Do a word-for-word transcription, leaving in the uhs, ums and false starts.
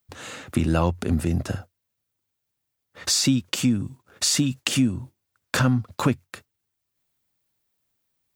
wie Laub im Winter. C Q, C Q, come quick.